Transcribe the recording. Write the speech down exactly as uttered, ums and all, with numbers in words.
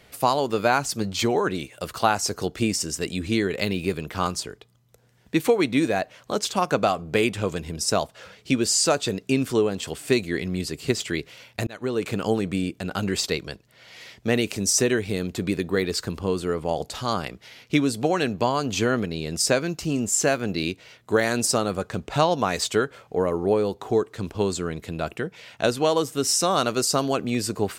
follow the vast majority of classical pieces that you hear at any given concert. Before we do that, let's talk about Beethoven himself. He was such an influential figure in music history, and that really can only be an understatement. Many consider him to be the greatest composer of all time. He was born in Bonn, Germany in seventeen seventy, grandson of a Kapellmeister, or a royal court composer and conductor, as well as the son of a somewhat musical